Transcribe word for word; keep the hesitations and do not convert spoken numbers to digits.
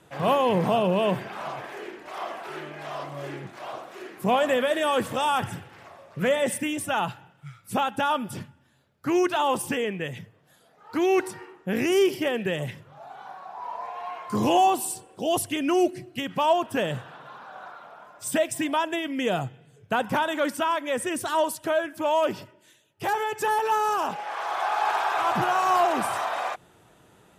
Oh, oh, oh. Freunde, wenn ihr euch fragt, wer ist dieser verdammt gut aussehende, gut riechende, groß, groß genug gebaute, sexy Mann neben mir, dann kann ich euch sagen, es ist aus Köln für euch Kevin Teller! Applaus!